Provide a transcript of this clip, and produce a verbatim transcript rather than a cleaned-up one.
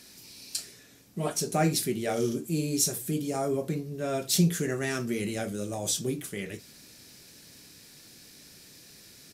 Right, today's video is a video I've been uh, tinkering around really over the last week really.